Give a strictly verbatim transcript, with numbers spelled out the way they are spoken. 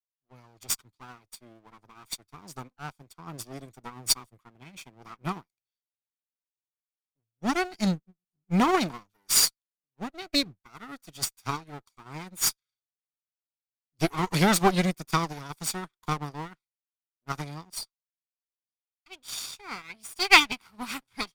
will just comply to whatever the officer tells them, oftentimes leading to their own self-incrimination without knowing. Wouldn't, in knowing all this, wouldn't it be better to just tell your clients, here's what you need to tell the officer, call my lawyer, nothing else? I mean, sure, you still gotta be cooperative.